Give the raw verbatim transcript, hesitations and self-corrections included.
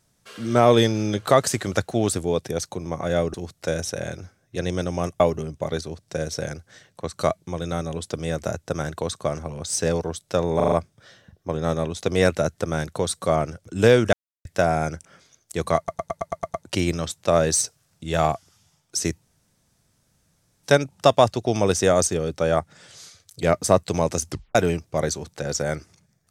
Mä olin kaksikymmentäkuusivuotias, kun mä ajauduin suhteeseen ja nimenomaan auduin parisuhteeseen, koska mä olin aina ollut sitä mieltä, että mä en koskaan halua seurustella. Mä olin aina ollut sitä mieltä, että mä en koskaan löydä mitään, joka kiinnostaisi, ja sitten tapahtui kummallisia asioita ja, ja sattumalta sitten päädyin parisuhteeseen.